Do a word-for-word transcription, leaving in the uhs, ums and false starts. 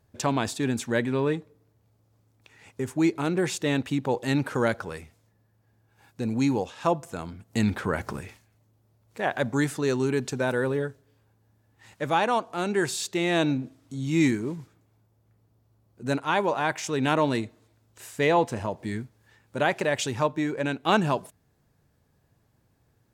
I tell my students regularly, if we understand people incorrectly, then we will help them incorrectly. Okay, I briefly alluded to that earlier. If I don't understand you, then I will actually not only fail to help you, but I could actually help you in an unhelpful